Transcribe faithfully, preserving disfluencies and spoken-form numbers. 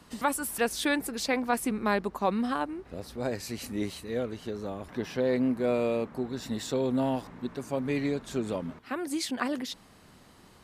Was ist das schönste Geschenk, was Sie mal bekommen haben? Das weiß ich nicht, ehrlich gesagt. Geschenk äh, gucke ich nicht so nach, mit der Familie zusammen. Haben Sie schon alle Geschenke?